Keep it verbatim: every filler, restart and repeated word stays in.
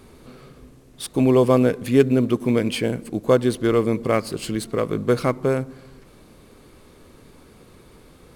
skumulowane w jednym dokumencie w układzie zbiorowym pracy, czyli sprawy B H P,